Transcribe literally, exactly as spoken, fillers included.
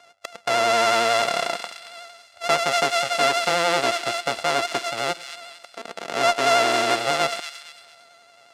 Face à cette situation, les choses contraires,